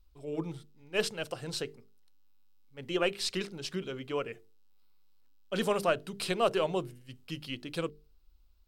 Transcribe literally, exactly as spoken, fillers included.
ruten næsten efter hensigten. Men det var ikke skiltenes skyld, at vi gjorde det. Og lige for at understrege, du kender det område, vi gik i. Det kender